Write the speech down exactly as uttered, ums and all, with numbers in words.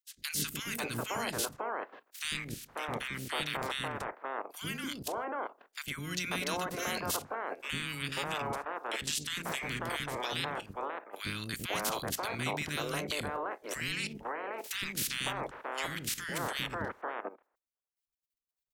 and survive in the forest. Thanks, I'm afraid I can't. Why not? Why not? Have you already made all the plans? No, I haven't. I just don't think my parents will let me. Well, if I talk to them, maybe they'll let you. Really? Thanks, Dan. You're a true friend.